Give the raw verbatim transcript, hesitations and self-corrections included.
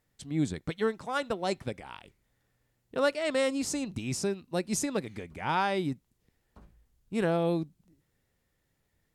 music, but you're inclined to like the guy. You're like, hey, man, you seem decent. Like, you seem like a good guy. You, you know,